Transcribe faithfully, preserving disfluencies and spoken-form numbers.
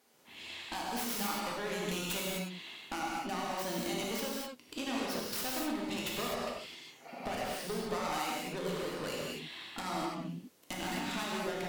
Uh, this is not a very engaging uh, novel, and, and it was a, you know, it was a seven hundred page book, but it flew by really quickly. Um, and I highly recommend